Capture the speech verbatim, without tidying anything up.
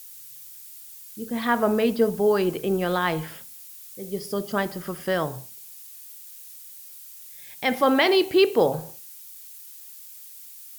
You can have a major void in your life that you're still trying to fulfill. And for many people,